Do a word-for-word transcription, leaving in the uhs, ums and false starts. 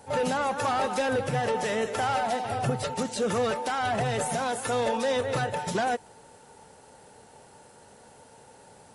इतना पागल कर देता है, कुछ कुछ होता है सांसों में पर ना